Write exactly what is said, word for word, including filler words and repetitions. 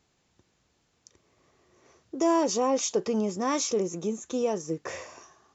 да жаль что ты не знаешь лезгинский язык